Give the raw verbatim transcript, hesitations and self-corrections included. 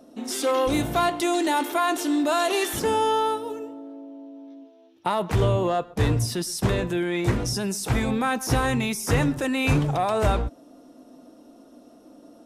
So if I do not find somebody soon, I'll blow up into smithereens and spew my tiny symphony all up